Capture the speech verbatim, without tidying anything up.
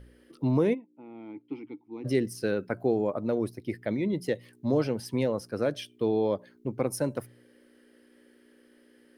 Мы, э, тоже как владельцы такого одного из таких комьюнити, можем смело сказать, что, ну, процентов